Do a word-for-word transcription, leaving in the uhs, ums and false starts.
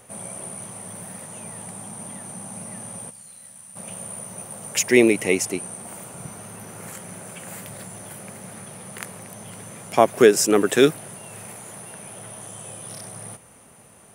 Extremely tasty. Pop quiz number two.